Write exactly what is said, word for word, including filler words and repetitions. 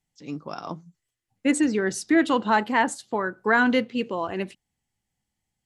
Inkwell. This is your spiritual podcast for grounded people. And if